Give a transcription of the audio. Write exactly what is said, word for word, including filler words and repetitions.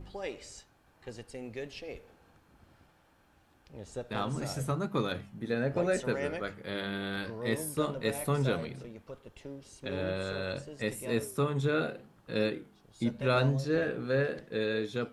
place because it's in good shape. Ya ama işte sana kolay. Bilene kolay tabii. Bak ee, Eston, Estonca mıydı? Ee, es, Estonca, e, İbranice ve e, Japon